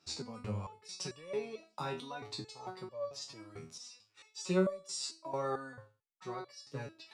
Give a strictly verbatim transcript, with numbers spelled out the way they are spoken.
About dogs. Today I'd like to talk about steroids. Steroids are drugs that